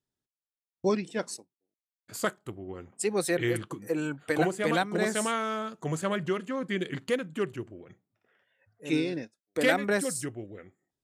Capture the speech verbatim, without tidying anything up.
Boris Jackson. Exacto, pues bueno. Sí, pues el, el, el, el pela, ¿cómo, se llama, ¿cómo, se llama, ¿Cómo se llama el Giorgio? Tiene el Kenneth Giorgio, pues bueno. Kenneth. Pelambres, Kenneth Giorgio, pues bueno.